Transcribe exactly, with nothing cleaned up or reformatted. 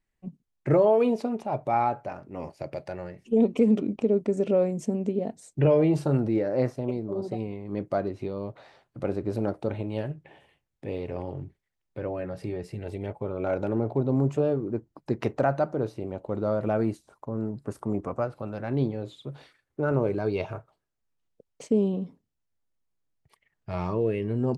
Robinson Zapata. No, Zapata no es. Creo que, creo que es Robinson Díaz. Robinson Díaz, ese mismo, sí, Segura. me pareció, me parece que es un actor genial, pero, pero bueno, sí, vecino, sí me acuerdo. La verdad no me acuerdo mucho de, de, de qué trata, pero sí me acuerdo haberla visto con, pues, con mis papás cuando era niño. Es una novela vieja. Sí. Ah, bueno, no,